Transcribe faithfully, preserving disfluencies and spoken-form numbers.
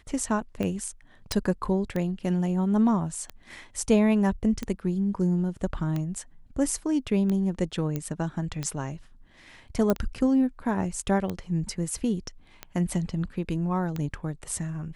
his hot face, took a cool drink, and lay on the moss, staring up into the green gloom of the pines, blissfully dreaming of the joys of a hunter's life, till a peculiar cry startled him to his feet and sent him creeping warily toward the sound.